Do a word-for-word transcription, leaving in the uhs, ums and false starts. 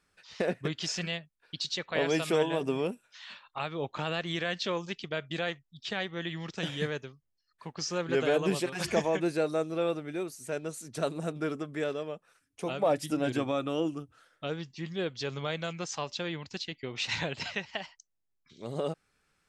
Bu ikisini iç içe Ama hiç koyarsam böyle olmadı mı? abi o kadar iğrenç oldu ki ben bir ay iki ay böyle yumurta yiyemedim. Kokusuna bile Ya ben de şu dayanamadım. an hiç kafamda canlandıramadım, biliyor musun? Sen nasıl canlandırdın bir an ama. Çok mu Abi açtın bilmiyorum. acaba, ne oldu? Abi bilmiyorum canım aynı anda salça ve yumurta çekiyormuş herhalde.